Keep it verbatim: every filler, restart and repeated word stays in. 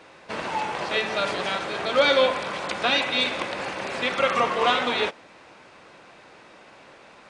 Sensacional. Desde luego, Nike siempre procurando y